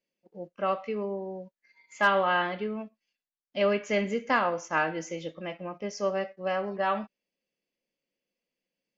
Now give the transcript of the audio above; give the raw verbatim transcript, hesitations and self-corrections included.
o próprio salário é oitocentos e tal, sabe? Ou seja, como é que uma pessoa vai, vai alugar um.